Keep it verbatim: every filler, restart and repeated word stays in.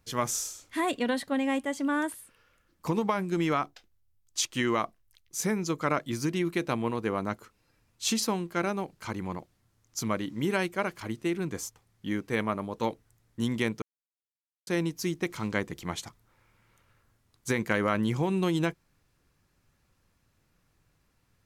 します。はい、よろしくお願いいたします。この番組は、地球は先祖から譲り受けたものではなく、子孫からの借り物、つまり未来から借りているんですというテーマのもと、人間と性について考えてきました。前回は日本の田舎